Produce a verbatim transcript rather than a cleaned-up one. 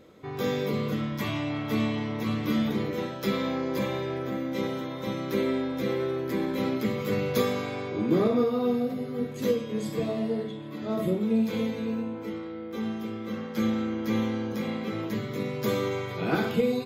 Mama, take this badge off of me. I can't